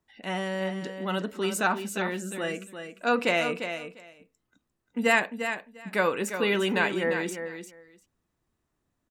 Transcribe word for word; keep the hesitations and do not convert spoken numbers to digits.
And, and one of the police, of the police officers, officers is like, like okay, okay, that, that, that goat is clearly, clearly not yours. Not yours.